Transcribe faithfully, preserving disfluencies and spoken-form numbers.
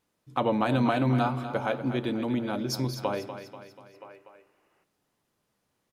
Aber meiner Meinung nach behalten wir den Nominalismus bei.